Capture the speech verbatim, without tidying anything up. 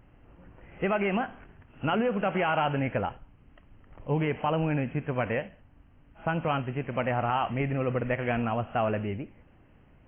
ඒ වගේම නළුවෙකුට අපි ආරාධනය කළා. ඔහුගේ පළමුවෙනි චිත්‍රපටය සංක්‍රාන්ති චිත්‍රපටය හරහා මේ දිනවල ඔබට දැක ගන්න අවස්ථාව ලැබෙවි.